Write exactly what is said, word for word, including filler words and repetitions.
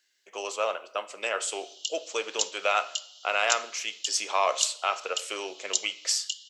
goal as well, and it was done from there. So hopefully we don't do that. And I am intrigued to see Hearts after a full kind of week's